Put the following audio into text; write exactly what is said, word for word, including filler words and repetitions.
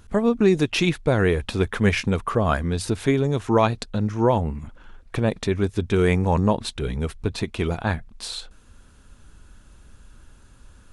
Probably the chief barrier to the commission of crime is the feeling of right and wrong, connected with the doing or not doing of particular acts.